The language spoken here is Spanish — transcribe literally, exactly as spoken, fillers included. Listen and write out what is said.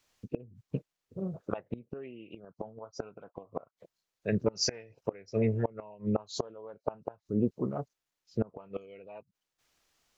ratito y, y me pongo a hacer otra cosa. Entonces, por eso mismo no, no suelo ver tantas películas, sino cuando de verdad